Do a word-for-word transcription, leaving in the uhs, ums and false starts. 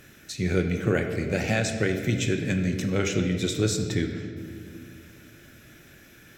So you heard me correctly. The hairspray featured in the commercial you just listened to